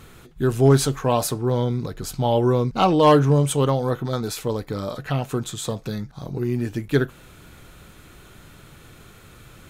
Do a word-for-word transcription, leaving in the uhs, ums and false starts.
your voice across a room, like a small room, not a large room. So I don't recommend this for like a, a conference or something uh, where you need to get a